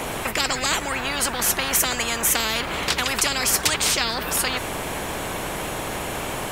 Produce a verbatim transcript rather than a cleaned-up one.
We've got a lot more usable space on the inside, and we've done our split shelf, so you